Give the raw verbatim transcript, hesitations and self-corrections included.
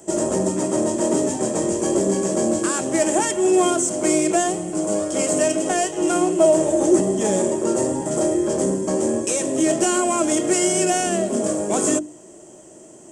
I've been hurt once, baby, can't get hurt no more, yeah. If you don't want me, baby, won't you